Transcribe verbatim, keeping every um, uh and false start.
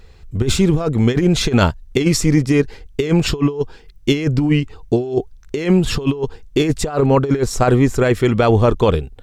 বেশিরভাগ মেরিন সেনা এই সিরিজের এম ষোলো এ দুই ও এম ষোলো এ চার মডেলের সার্ভিস রাইফেল ব্যবহার করেন।